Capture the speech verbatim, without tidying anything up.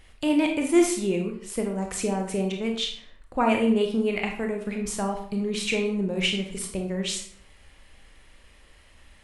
"Anna, is this you?" said Alexey Alexandrovitch, quietly making an effort over himself and restraining the motion of his fingers.